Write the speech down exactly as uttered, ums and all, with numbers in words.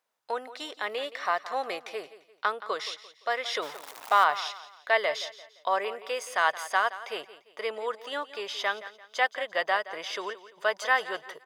उनकी अनेक हाथों में थे अंकुश, परशु, पाश, कलश और इनके साथ साथ थे त्रिमूर्तियों के शंख, चक्र, गदा, त्रिशूल, वज्रायुध।